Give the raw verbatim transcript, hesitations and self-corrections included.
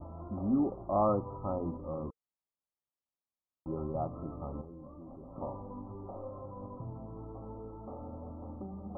you are kind of your reaction time.